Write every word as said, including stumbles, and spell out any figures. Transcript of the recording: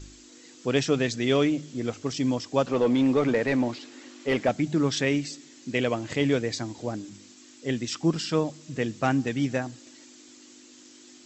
Por eso, desde hoy y en los próximos cuatro domingos leeremos el capítulo seis del Evangelio de San Juan, el discurso del pan de vida,